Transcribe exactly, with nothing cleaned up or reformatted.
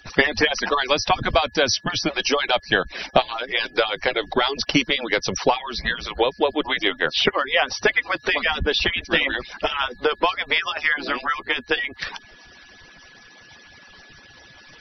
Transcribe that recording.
Fantastic. All right, let's talk about uh, sprucing the joint up here uh, and uh, kind of groundskeeping. We got some flowers here. So what what would we do here? Sure. Yeah. Sticking with the uh, the shade theme, uh, the bougainvillea here is a real good thing.